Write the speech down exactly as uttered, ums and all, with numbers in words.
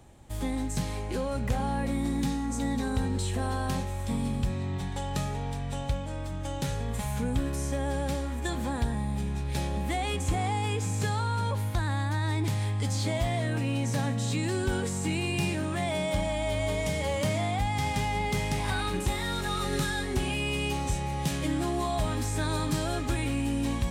Your garden's an untrod thing. The fruits of the vine, they taste so fine. The cherries are juicy red. I'm down on my knees in the warm summer breeze.